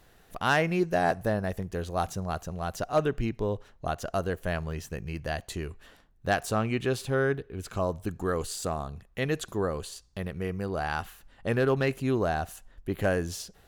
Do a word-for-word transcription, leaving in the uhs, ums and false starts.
If I need that, then I think there's lots and lots and lots of other people, lots of other families that need that too. That song you just heard, it was called The Gross Song, and it's gross, and it made me laugh, and it'll make you laugh, because